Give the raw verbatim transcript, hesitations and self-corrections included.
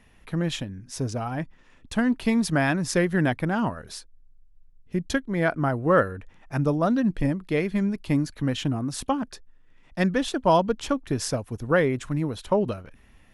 "Commission," says I. "Turn King's man and save your neck and ours." He took me at my word, and the London pimp gave him the King's commission on the spot, and Bishop all but choked hisself with rage when he was told of it.